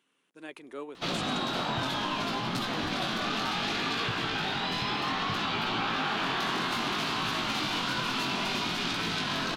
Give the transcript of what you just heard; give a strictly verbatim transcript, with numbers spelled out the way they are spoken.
Then I can go with this.